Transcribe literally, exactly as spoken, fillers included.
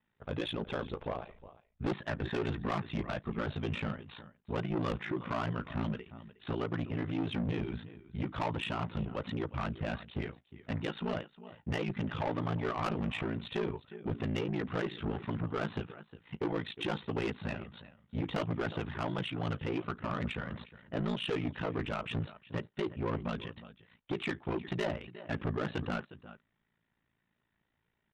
Additional terms apply. This episode is brought to you by Progressive Insurance. Whether you love true crime or comedy, celebrity interviews or news, you call the shots on what's in your podcast queue. And guess what? Now you can call them on your auto insurance too, with the Name Your Price tool from Progressive. It works just the way it sounds. You tell Progressive how much you want to pay for car insurance, and they'll show you coverage options that fit your budget. Get your quote today at progressive dot com.